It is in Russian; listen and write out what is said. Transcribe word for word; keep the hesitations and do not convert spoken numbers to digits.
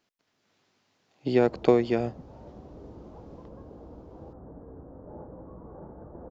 я кто я